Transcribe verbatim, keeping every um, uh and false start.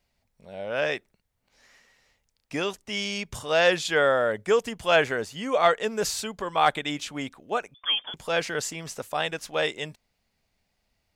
All right. Guilty pleasure. Guilty pleasures. You are in the supermarket each week. What guilty pleasure seems to find its way into